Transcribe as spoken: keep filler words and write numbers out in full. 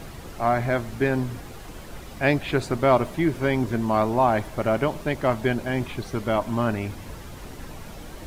I have been anxious about a few things in my life, but I don't think I've been anxious about money.